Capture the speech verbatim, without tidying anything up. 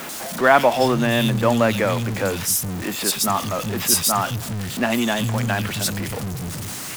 grab a hold of them and don't let go, because it's just not, it's just not ninety-nine point nine percent of people.